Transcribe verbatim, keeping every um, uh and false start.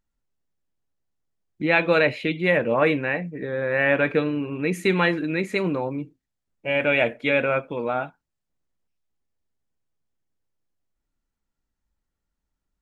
E agora é cheio de herói, né? É herói que eu nem sei mais, nem sei o nome. É herói aqui, é herói acolá.